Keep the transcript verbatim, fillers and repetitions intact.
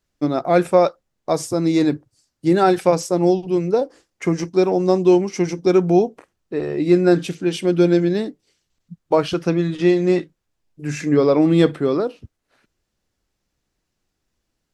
Sonra alfa aslanı yenip yeni alfa aslan olduğunda çocukları ondan doğmuş çocukları boğup e, yeniden çiftleşme dönemini başlatabileceğini düşünüyorlar. Onu yapıyorlar.